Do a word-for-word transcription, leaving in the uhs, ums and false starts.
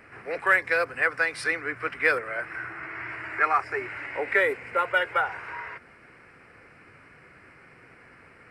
Won't crank up and everything seemed to be put together right. Till I see you. Okay, stop back by.